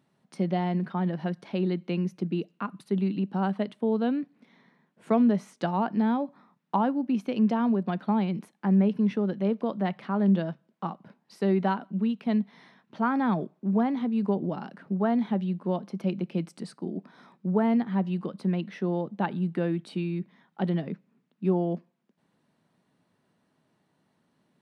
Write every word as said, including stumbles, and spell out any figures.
to then kind of have tailored things to be absolutely perfect for them. From the start now, I will be sitting down with my clients and making sure that they've got their calendar up so that we can plan out, when have you got work? When have you got to take the kids to school? When have you got to make sure that you go to, I don't know, your